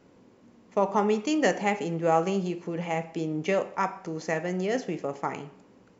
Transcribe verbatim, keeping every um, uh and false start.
for committing the theft in dwelling he could have been jailed up to seven years with a fine